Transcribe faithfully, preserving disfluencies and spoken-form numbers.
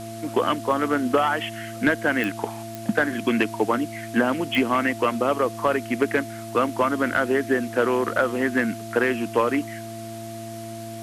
کو ام کانبن داعش نتنل کو تنش گنده کوبانی لامو جهان کو ام بابرا کاری کی بکن کو ام کانبن اوهزن ترور اوهزن قریج و طاری